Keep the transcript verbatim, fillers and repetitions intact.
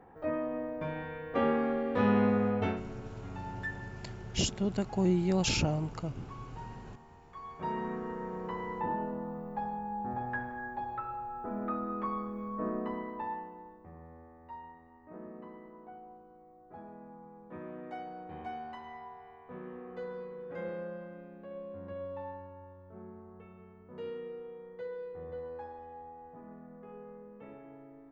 Что такое елшанка?